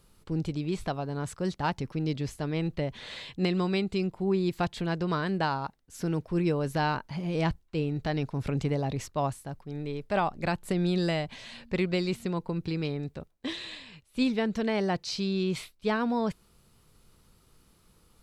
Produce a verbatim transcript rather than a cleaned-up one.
punti di vista vadano ascoltati, e quindi giustamente nel momento in cui faccio una domanda sono curiosa e attenta nei confronti della risposta, quindi però grazie mille per il bellissimo complimento. Silvia Antonella, ci stiamo